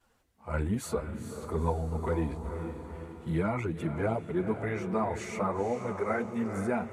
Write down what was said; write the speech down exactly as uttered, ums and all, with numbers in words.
«Алиса», — сказал он укоризненно, — «я же тебя предупреждал, с шаром играть нельзя».